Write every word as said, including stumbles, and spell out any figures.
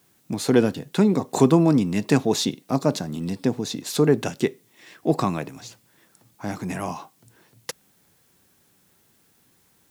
もうそれだけ。とにかく子供に寝てほしい。赤ちゃんに寝てほしい。それだけを考えてました。早く寝ろ。